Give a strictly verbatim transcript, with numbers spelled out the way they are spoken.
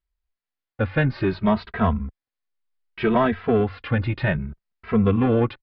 Offences must come. July fourth twenty ten. From the Lord,